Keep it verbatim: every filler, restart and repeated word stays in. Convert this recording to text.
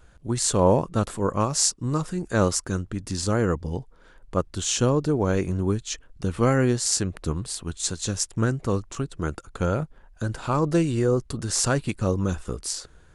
We saw that for us nothing else can be desirable but to show the way in which the various symptoms which suggest mental treatment occur and how they yield to the psychical methods.